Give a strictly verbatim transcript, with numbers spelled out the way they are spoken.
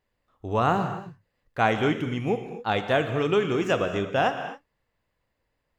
ৱাহ! কাইলৈ তুমি মোক আইতাৰ ঘৰলৈ লৈ যাবা, দেউতা?